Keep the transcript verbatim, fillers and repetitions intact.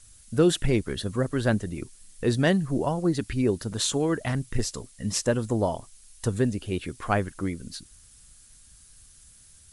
Those papers have represented you as men who always appeal to the sword and pistol instead of the law to vindicate your private grievances.